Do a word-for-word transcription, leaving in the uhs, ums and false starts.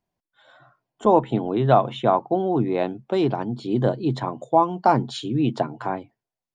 作品围绕小公务员贝南吉的一场荒诞奇遇展开。